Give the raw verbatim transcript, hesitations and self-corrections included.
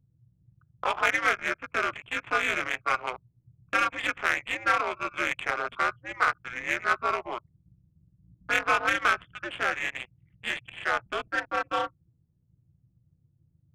آخرین وضعیت ترافیکی سایر محورها. ترافیک سنگین در آزادراه کرج قزوین مسئولیه نظر بود. محورهای مسدود شریانی یکی شصت محور